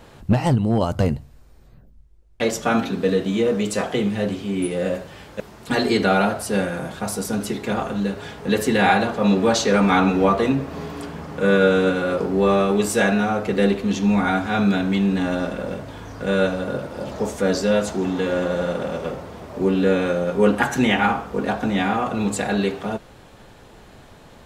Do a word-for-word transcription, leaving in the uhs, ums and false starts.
مع المواطن. حيث قامت البلدية بتعقيم هذه الإدارات خاصة تلك التي لها علاقة مباشرة مع المواطن، ووزعنا كذلك مجموعة هامة من القفازات والأقنعة والأقنعة المتعلقة